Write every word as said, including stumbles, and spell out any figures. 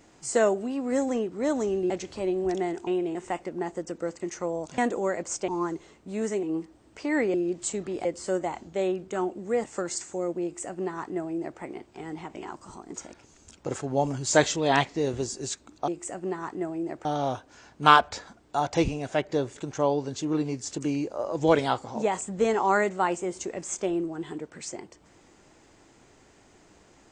So we really, really need educating women on effective methods of birth control and or abstain on using period to be ed so that they don't risk the first four weeks of not knowing they're pregnant and having alcohol intake. But if a woman who's sexually active is, is uh, weeks of not knowing they're pregnant, uh, not uh, taking effective control, then she really needs to be uh, avoiding alcohol. Yes, then our advice is to abstain one hundred percent.